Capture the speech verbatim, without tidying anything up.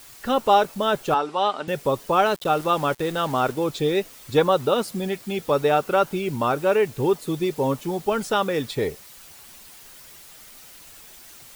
આખા પાર્કમાં ચાલવા અને પગપાળા ચાલવા માટેના માર્ગો છે, જેમાં દસ મિનિટની પદયાત્રાથી માર્ગારેટ ધોધ સુધી પહોંચવું પણ સામેલ છે.